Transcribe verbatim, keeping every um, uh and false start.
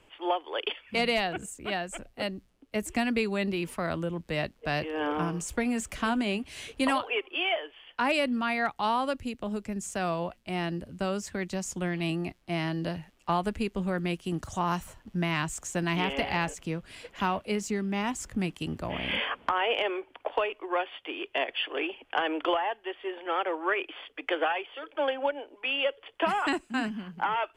It's lovely. It is, yes. And it's going to be windy for a little bit, but yeah. um, spring is coming. You know, oh, it is. I admire all the people who can sew and those who are just learning and all the people who are making cloth masks. And I have yes. to ask you, how is your mask making going? I am quite rusty, actually. I'm glad this is not a race because I certainly wouldn't be at the top. uh,